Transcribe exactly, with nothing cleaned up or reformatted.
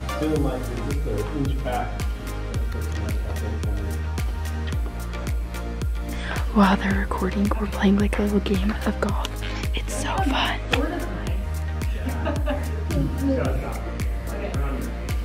Feeling like you're just an inch back. While they're recording, we're playing like a little game of golf. It's so fun.